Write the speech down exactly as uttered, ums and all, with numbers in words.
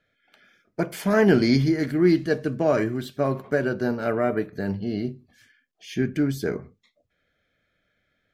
But finally he agreed that the boy, who spoke better than Arabic than he, should do so.